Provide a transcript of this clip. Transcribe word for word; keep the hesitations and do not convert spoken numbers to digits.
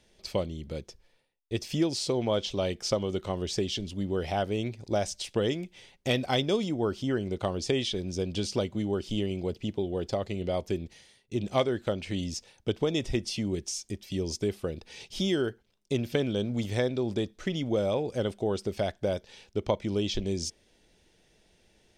funny, but it feels so much like some of the conversations we were having last spring. And I know you were hearing the conversations, and just like we were hearing what people were talking about in, in other countries, but when it hits you, it's it feels different. Here in Finland, we've handled it pretty well, and of course the fact that the population is